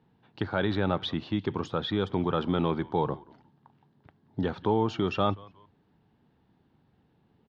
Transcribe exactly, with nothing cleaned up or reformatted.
και χαρίζει αναψυχή και προστασία στον κουρασμένο οδηπόρο. Γι' αυτό όσοι ως άνθρωποι